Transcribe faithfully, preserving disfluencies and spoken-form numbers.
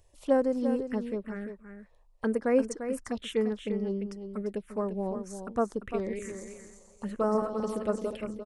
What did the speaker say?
flooded me everywhere, and the great escutcheon of England over the four walls above the peers, as well as above the king.